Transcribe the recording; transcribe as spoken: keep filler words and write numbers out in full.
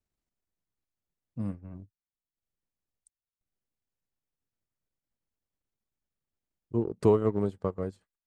Uhum. Tu, tu ouve algumas de pagode?